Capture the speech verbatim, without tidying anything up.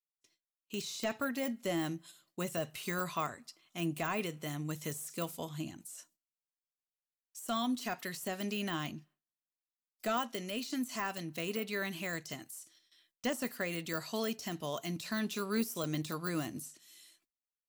He shepherded them with a pure heart and guided them with his skillful hands. Psalm chapter seventy-nine. God, the nations have invaded your inheritance, desecrated your holy temple, and turned Jerusalem into ruins.